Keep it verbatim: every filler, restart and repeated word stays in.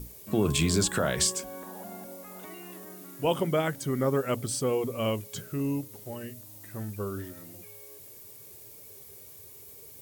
full of Jesus Christ. Welcome back to another episode of Two Point Conversion.